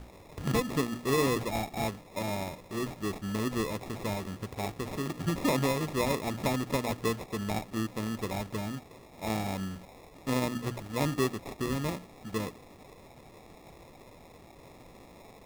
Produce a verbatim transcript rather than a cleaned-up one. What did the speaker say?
Something is, uh, uh, uh, is this major exercise in hypocrisy. I notice, right? I'm trying to tell my kids to not do things that I've done. Um, and it's one big experiment that